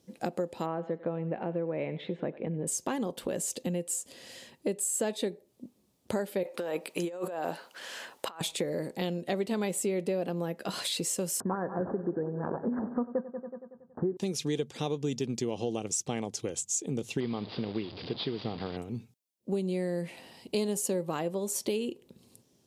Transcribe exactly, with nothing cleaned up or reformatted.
upper paws are going the other way, and she's like in this spinal twist, and it's it's such a perfect like yoga posture. And every time I see her do it, I'm like, oh, she's so smart. I should be doing that right now. He thinks Rita probably didn't do a whole lot of spinal twists in the three months and a week that she was on her own. When you're in a survival state,